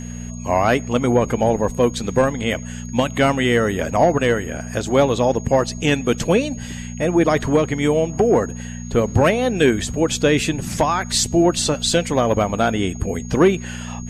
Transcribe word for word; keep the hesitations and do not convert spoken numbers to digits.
All right, let me welcome all of our folks in the Birmingham, Montgomery area, and Auburn area, as well as all the parts in between. And we'd like to welcome you on board to a brand new sports station, Fox Sports Central Alabama ninety-eight point three.